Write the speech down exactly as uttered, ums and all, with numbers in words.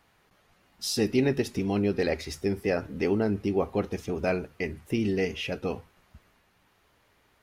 Se tiene testimonio de la existencia de una antigua corte feudal en Thy-le-Château.